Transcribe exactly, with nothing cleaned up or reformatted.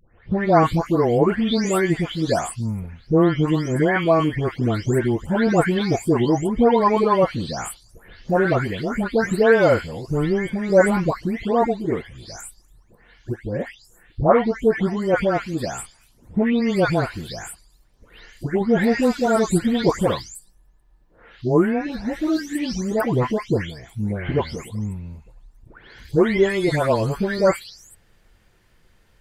통과 밖으로 어르신들이 많이 계셨습니다. 음. 저는 조금 애매한 마음이 들었지만 그래도 차를 마시는 목적으로 문 타고 나가 들어갔습니다. 차를 마시려면 잠깐 기다려야 해서 저희는 상가를 한 바퀴 돌아보기로 했습니다. 그때 바로 그때 그분이 나타났습니다. 손님이 나타났습니다. 그곳에 해설사라고 계시는 것처럼 원래는 해설해주시는 분이라고 여겼겠네요. 네. 기적적으로. 음. 저희 일행에게 다가와서 생각